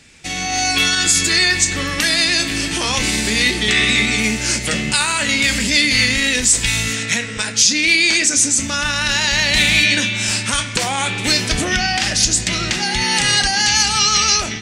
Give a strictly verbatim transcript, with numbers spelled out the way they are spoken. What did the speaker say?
For I am his, and my Jesus is mine. I'm bought with the precious blood.